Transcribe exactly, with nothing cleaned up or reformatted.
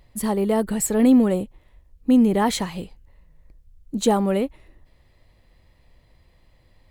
झालेल्या घसरणीमुळे मी निराश आहे, ज्यामुळे